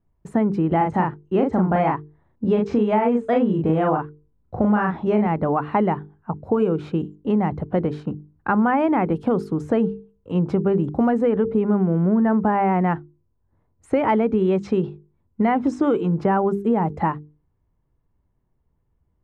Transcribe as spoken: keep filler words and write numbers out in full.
son jelata? Ya tambaya. Ya ce ya yi tsayi da yawa, kuma yana da wahala a koyaushe ina tafe da shi. Amma yana da kyau sosai, in ji biri, kuma zai rufe min mummunan bayana. Sai alade ya ce, na fi so in jawo tsiyata.